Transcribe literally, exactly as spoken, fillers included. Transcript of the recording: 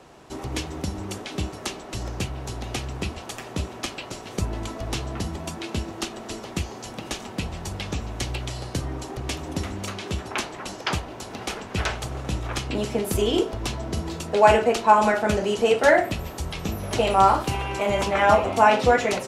You can see the white opaque polymer from the B paper came off and is now applied to our trinket.